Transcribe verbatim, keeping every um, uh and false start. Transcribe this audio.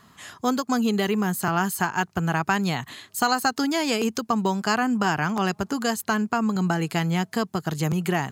untuk menghindari masalah saat penerapannya. Salah satunya yaitu pembongkaran barang oleh petugas tanpa mengembalikannya ke pekerja migran.